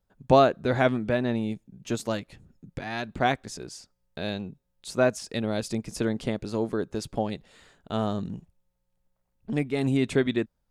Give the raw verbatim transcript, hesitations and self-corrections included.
but there haven't been any just like bad practices. And so that's interesting considering camp is over at this point. Um, and again, he attributed